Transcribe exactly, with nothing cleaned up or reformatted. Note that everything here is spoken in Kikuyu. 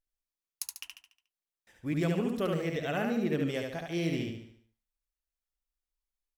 William Ruto hĩndĩ araninire mĩaka ĩrĩ